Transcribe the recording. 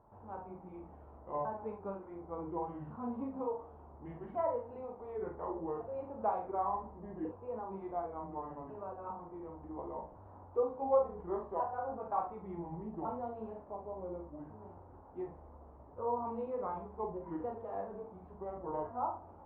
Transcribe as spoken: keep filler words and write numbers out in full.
Happy Feet, uh, Twinkle Twinkle, Johnny Johnny. So directly ऊपर ये रटा हुआ है, तो ये सब डायग्राम भी देखती है ना, वो ये डायग्राम जॉनी जॉनी वाला, हम्टी डम्टी वाला, तो उसको बहुत इंटरेस्ट आता है, वो बताती भी mummy Johnny Johnny yes papa वाला कोई ये। तो हमने ये राइम्स का बुक लेकर के आया था जो पीछे पर पड़ा था,